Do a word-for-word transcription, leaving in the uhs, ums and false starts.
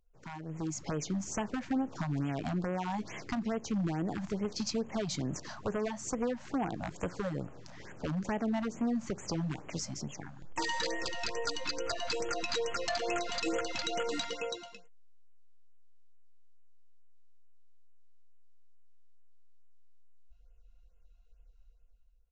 Five of these patients suffer from a pulmonary emboli compared to none of the fifty-two patients with a less severe form of the flu. For Insider Medicine in sixty, I'm Doctor Susan Sherman.